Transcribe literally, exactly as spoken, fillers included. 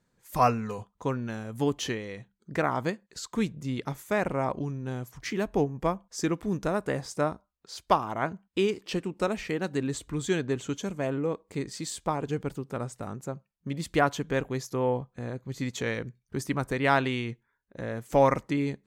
Fallo! Con voce grave, Squiddy afferra un fucile a pompa, se lo punta alla testa, spara e c'è tutta la scena dell'esplosione del suo cervello che si sparge per tutta la stanza. Mi dispiace per questo, eh, come si dice, questi materiali eh, forti